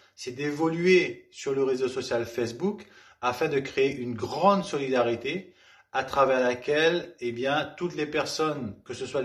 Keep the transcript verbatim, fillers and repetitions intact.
c'est d'évoluer sur le réseau social Facebook afin de créer une grande solidarité à travers laquelle, eh bien, toutes les personnes, que ce soit